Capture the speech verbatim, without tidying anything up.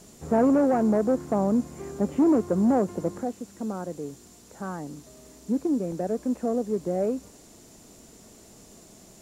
Cellular One mobile phone lets you make the most of a precious commodity, time. You can gain better control of your day